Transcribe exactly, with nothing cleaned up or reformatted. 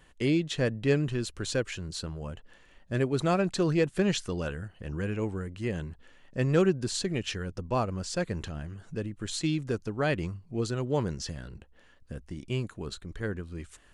Age had dimmed his perception somewhat, and it was not until he had finished the letter and read it over again, and noted the signature at the bottom a second time, that he perceived that the writing was in a woman's hand, that the ink was comparatively